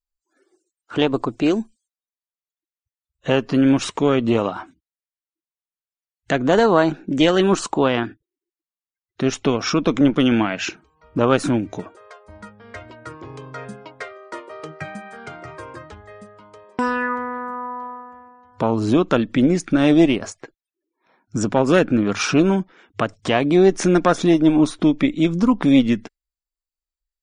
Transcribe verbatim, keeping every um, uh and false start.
Хлеба купил? Это не мужское дело. Тогда давай, делай мужское. Ты что, шуток не понимаешь? Давай сумку. Ползет альпинист на Эверест. Заползает на вершину, подтягивается на последнем уступе и вдруг видит,